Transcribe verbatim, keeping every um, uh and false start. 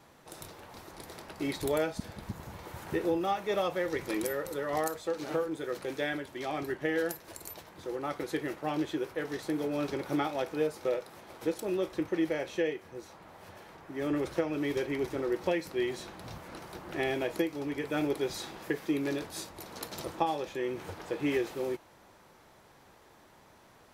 east-west. It will not get off everything. There, there are certain curtains that have been damaged beyond repair, so we're not going to sit here and promise you that every single one is going to come out like this, but this one looks in pretty bad shape. As the owner was telling me that he was going to replace these, and I think when we get done with this fifteen minutes of polishing, that he is going